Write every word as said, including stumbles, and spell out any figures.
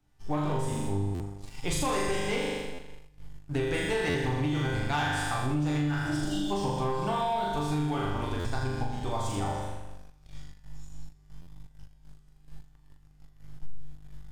cuatro o cinco. Esto depende, depende del tornillo que tengáis. Algunos se ven ajusticos, otros no, entonces bueno, lo tenéis que hacer un poquito así ahora.